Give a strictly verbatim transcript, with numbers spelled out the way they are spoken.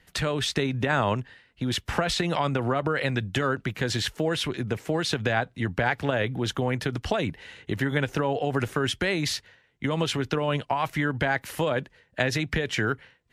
toe stayed down. He was pressing on the rubber and the dirt because his force, the force of that, your back leg was going to the plate. If you're going to throw over to first base, you almost were throwing off your back foot as a pitcher.